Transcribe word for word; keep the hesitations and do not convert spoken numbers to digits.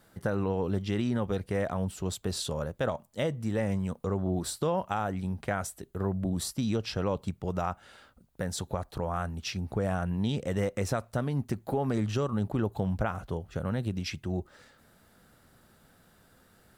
metallo leggerino perché ha un suo spessore, però è di legno robusto, ha gli incastri robusti, io ce l'ho tipo da penso quattro anni, cinque anni, ed è esattamente come il giorno in cui l'ho comprato, cioè non è che dici tu